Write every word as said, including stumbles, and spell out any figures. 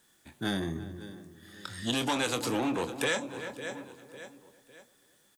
네. 일본에서 들어온 롯데,